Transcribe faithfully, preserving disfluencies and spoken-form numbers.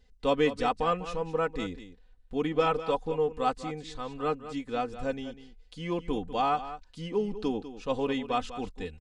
তবে জাপান সম্রাটের পরিবার তখনও প্রাচীন সাম্রাজ্যিক রাজধানী কিয়োটো বা কিয়ৌতো শহরেই বাস করতেন।